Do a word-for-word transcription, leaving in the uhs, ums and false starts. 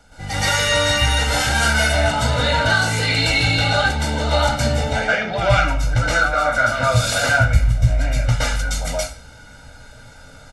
Hay un cubano, yo estaba cansado de la